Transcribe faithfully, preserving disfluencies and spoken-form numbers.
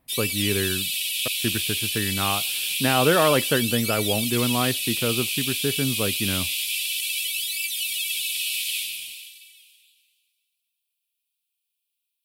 It's like you either are superstitious or you're not. Now, there are like certain things I won't do in life because of superstitions, like, you know,